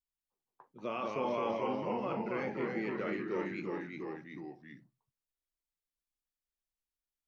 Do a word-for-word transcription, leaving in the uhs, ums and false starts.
Ddath o a honno adre hefyd a'i dofi.